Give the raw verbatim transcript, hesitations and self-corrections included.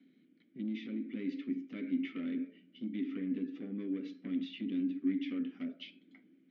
Initially placed with Taghi tribe, he befriended former West Point student Richard Hatch.